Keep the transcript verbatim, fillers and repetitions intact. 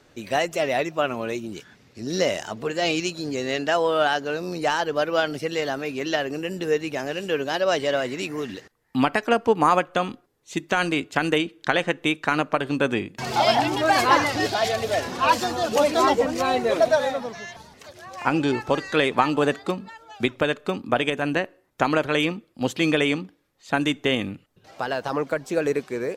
நீ கதைச்சாலே அடிப்பான உழைக்கிஞ்சு இல்லை அப்படி தான் இருக்கீங்க ரெண்டா ஆக்களும் யார் வருவான்னு சொல்ல இல்லாமல் எல்லாருக்கும் ரெண்டு பேர் இருக்காங்க ரெண்டு பேருக்கு அரவாசி அரவாசி இருக்கு ஊரில். மட்டக்களப்பு மாவட்டம் சித்தாண்டி சந்தை களைகட்டி காணப்படுகின்றது. அங்கு பொருட்களை வாங்குவதற்கும் விற்பதற்கும் வருகை தந்த தமிழர்களையும் முஸ்லிம்களையும் சந்தித்தேன். பல தமிழ் கட்சிகள் இருக்குது.